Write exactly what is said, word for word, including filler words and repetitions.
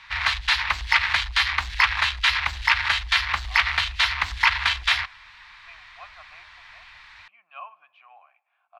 What's amazing mission? Did you know the joy